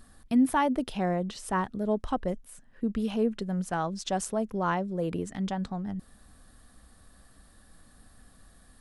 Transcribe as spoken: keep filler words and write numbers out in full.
Inside the carriage sat little puppets who behaved themselves just like live ladies and gentlemen.